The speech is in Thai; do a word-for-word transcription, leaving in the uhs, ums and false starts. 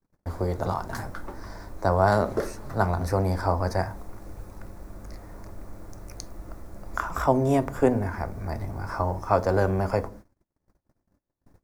คุยตลอดนะครับแต่ว่าหลังๆช่วงนี้เขาก็จะเขาเงียบขึ้นนะครับหมายถึงว่าเขาเขาจะเริ่มไม่ค่อย